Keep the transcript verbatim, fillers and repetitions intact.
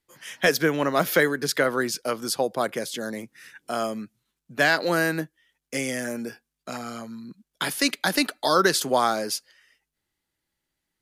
has been one of my favorite discoveries of this whole podcast journey. Um, that one, and um, I think I think artist wise,